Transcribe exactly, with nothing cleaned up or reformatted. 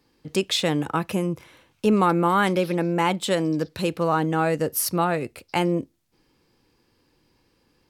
addiction, I can, in my mind, even imagine the people I know that smoke, and